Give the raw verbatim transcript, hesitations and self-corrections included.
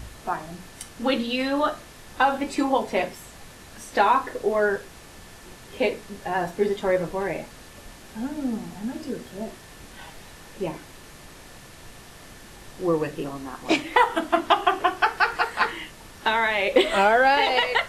Fine. Would you, of the two hole tips, stock or kit uh, Spruzzatori Vapore? Oh, I might do a kit. Yeah. We're with you on that one. All right. All right.